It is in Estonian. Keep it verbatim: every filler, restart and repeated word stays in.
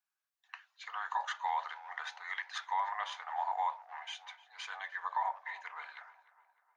Seal oli kaks kaadrit, millest ta jõlitas kaamerasse enne mahavaatamist ja see nägi väga veider välja.